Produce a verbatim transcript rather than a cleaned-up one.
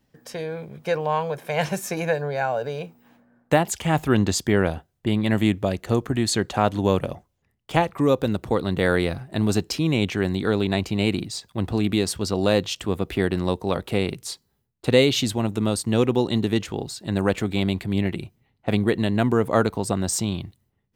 to get along with fantasy than reality. That's Catherine Despira, being interviewed by co-producer Todd Luoto. Kat grew up in the Portland area and was a teenager in the early nineteen eighties when Polybius was alleged to have appeared in local arcades. Today, she's one of the most notable individuals in the retro gaming community, having written a number of articles on the scene.